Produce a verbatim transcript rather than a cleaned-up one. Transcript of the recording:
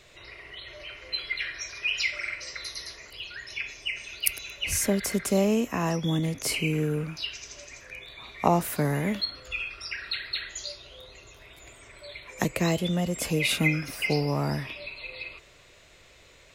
So today I wanted to offer a guided meditation for